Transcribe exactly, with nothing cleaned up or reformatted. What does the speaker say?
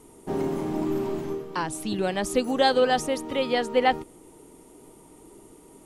Así lo han asegurado las estrellas de la